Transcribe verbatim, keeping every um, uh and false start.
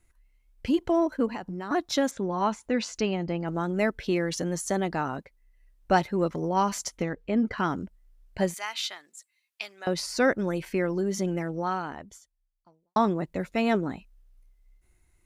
People who have not just lost their standing among their peers in the synagogue, but who have lost their income, possessions, and most certainly fear losing their lives, along with their family.